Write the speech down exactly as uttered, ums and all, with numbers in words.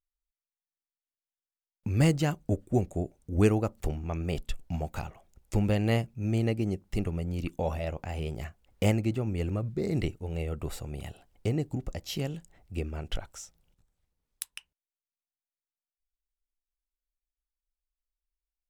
Meja Okuonko weroga thum mamit mokalo. Thumbene mine gi nyithindo manyiri ohero ahinya. En gi jomiel ma bende ong'eyo duso miel. En e grup achiel gi Mantrax.